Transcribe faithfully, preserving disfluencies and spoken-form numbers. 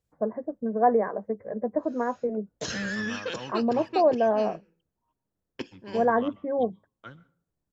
فالحصص مش غالية على فكرة. انت بتاخد معاه فين؟ انا على على طول المنصة ولا ولا على باخد اليوتيوب؟ اونلاين